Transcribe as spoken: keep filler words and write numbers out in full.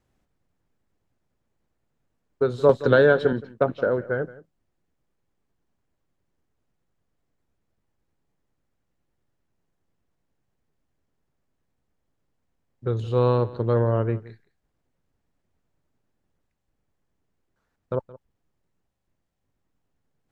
بالظبط، العين عشان ما تفتحش قوي، فاهم. بالظبط، الله ينور عليك. طب